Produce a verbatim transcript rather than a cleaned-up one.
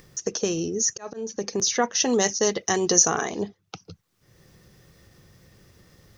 The keys governs the construction method and design.